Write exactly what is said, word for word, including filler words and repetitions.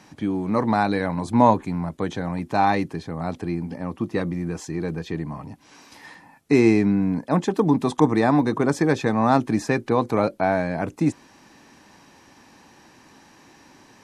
più normale era uno smoking, ma poi c'erano i tight, c'erano altri, erano tutti abiti da sera e da cerimonia. E a un certo punto scopriamo che quella sera c'erano altri sette otto artisti.